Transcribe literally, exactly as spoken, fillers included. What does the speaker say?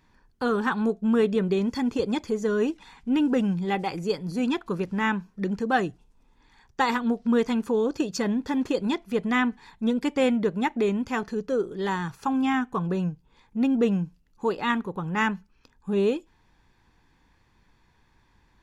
Ở hạng mục mười điểm đến thân thiện nhất thế giới, Ninh Bình là đại diện duy nhất của Việt Nam, đứng thứ bảy. Tại hạng mục mười thành phố, thị trấn thân thiện nhất Việt Nam, những cái tên được nhắc đến theo thứ tự là Phong Nha, Quảng Bình, Ninh Bình, Hội An của Quảng Nam, Huế,